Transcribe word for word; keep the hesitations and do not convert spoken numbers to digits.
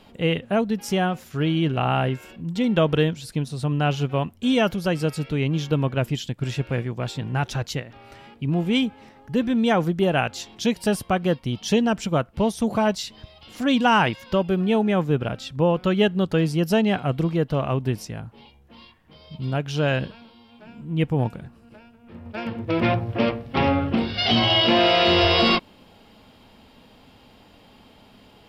Audycja Free Live. Dzień dobry wszystkim, co są na żywo. I ja tutaj zacytuję niż demograficzny, który się pojawił właśnie na czacie. I mówi, gdybym miał wybierać, czy chcę spaghetti, czy na przykład posłuchać Free Live, to bym nie umiał wybrać, bo to jedno to jest jedzenie, a drugie to audycja. Także nie pomogę.